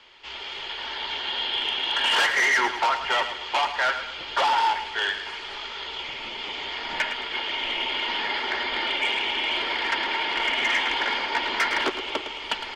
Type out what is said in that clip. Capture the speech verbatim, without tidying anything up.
Sick of you bunch of fucking bastards.